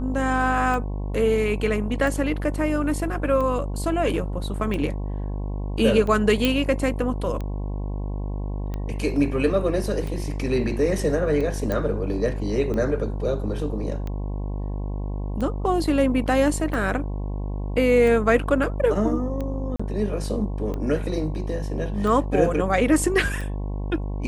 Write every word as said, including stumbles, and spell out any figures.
onda, eh, que la invita a salir, ¿cachai? A una escena, pero solo ellos, pues su familia. Y claro, que cuando llegue, ¿cachai? Estemos todos. Es que mi problema con eso es que si es que lo invité a cenar va a llegar sin hambre, pues la idea es que llegue con hambre para que pueda comer su comida. No, pues si la invitáis a cenar, eh, va a ir con hambre. Ah, pues. Tenés razón, pues no es que la invite a cenar. No, pues no va a ir a cenar. ¿Y